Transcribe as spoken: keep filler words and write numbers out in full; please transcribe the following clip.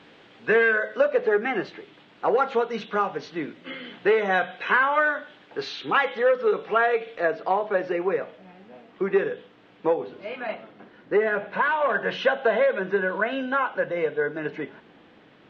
Their, look at their ministry. Now watch what these prophets do. They have power to smite the earth with a plague as oft as they will. Who did it? Moses. Amen. They have power to shut the heavens and it rain not in the day of their ministry.